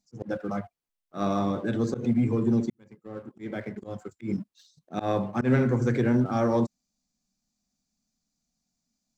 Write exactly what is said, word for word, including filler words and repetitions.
for that product. Uh, that was a T V whole genome sequencing way back in two thousand fifteen. Uh, Anirban and Professor Kiran are also